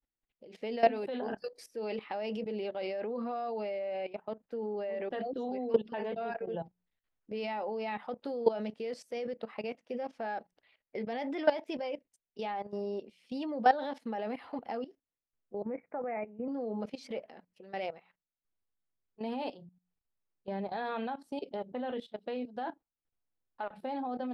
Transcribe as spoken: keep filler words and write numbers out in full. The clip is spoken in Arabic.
الفيلر الفيلر والبوتوكس والحواجب اللي يغيروها ويحطوا رموش والتاتو ويحطوا والحاجات دي شعر كلها. بيع- ويحطوا مكياج ثابت وحاجات كده. فالبنات دلوقتي بقت يعني في مبالغة في ملامحهم قوي، ومش طبيعيين، ومفيش رقة في الملامح. نهائي. يعني انا عن نفسي فيلر الشفايف ده حرفيا هو ده